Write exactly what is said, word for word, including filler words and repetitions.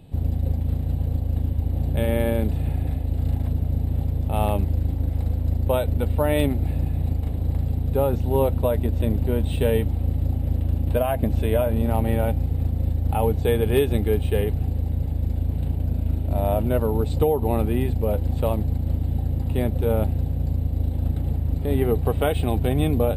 And um, but the frame does look like it's in good shape that I can see. I, you know, I mean, I, I would say that it is in good shape. Uh, I've never restored one of these, but so I can't uh, can't give a professional opinion, but